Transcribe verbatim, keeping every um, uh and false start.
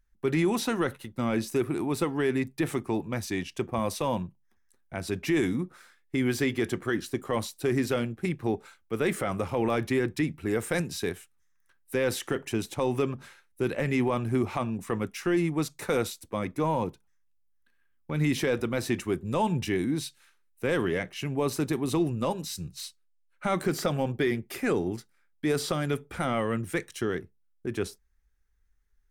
But he also recognised that it was a really difficult message to pass on. As a Jew, he was eager to preach the cross to his own people, but they found the whole idea deeply offensive. Their scriptures told them that anyone who hung from a tree was cursed by God. When he shared the message with non-Jews, their reaction was that it was all nonsense. How could someone being killed be a sign of power and victory? They just